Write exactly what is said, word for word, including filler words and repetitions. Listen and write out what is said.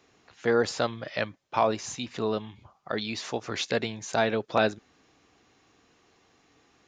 Verussum and Polycephalum are useful for studying cytoplasmic